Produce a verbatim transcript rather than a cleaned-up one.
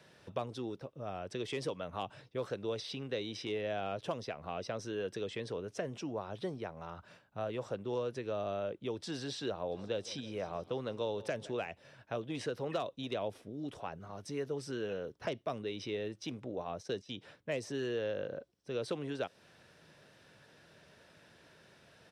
帮助呃这个选手们哈有很多新的一些、呃、创想哈，像是这个选手的赞助啊、认养啊，啊、呃、有很多这个有志之士啊，我们的企业啊都能够站出来，还有绿色通道、医疗服务团哈，这些都是太棒的一些进步啊设计，那也是这个寿明处长